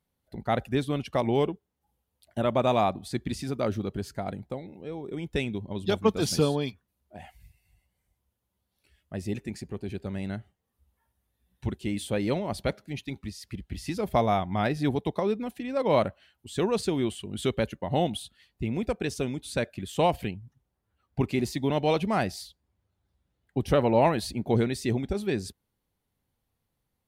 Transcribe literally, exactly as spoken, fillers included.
Um cara que desde o ano de calouro era badalado. Você precisa dar ajuda para esse cara. Então, eu, eu entendo as E a proteção, hein? É. Mas ele tem que se proteger também, né? Porque isso aí é um aspecto que a gente tem que precisa falar mais, e eu vou tocar o dedo na ferida agora. O seu Russell Wilson e o seu Patrick Mahomes tem muita pressão e muito sec que eles sofrem porque eles seguram a bola demais. O Trevor Lawrence incorreu nesse erro muitas vezes.